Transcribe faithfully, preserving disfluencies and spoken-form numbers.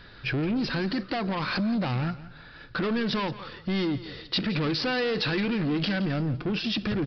조용히 살겠다고 합니다. 그러면서 이 집회 결사의 자유를 얘기하면 보수 집회를